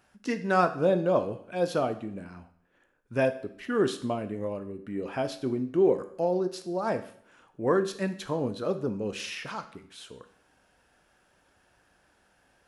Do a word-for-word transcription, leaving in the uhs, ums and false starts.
did not then know, as I do now, that the purest minding automobile has to endure all its life words and tones of the most shocking sort.